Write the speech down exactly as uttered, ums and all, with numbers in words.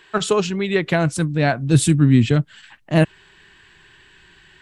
our social media accounts simply at The Superview Show. And